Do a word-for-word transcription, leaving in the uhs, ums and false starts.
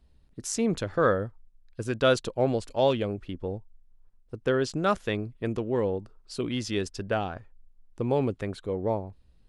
It seemed to her, as it does to almost all young people, that there is nothing in the world so easy as to die, the moment things go wrong.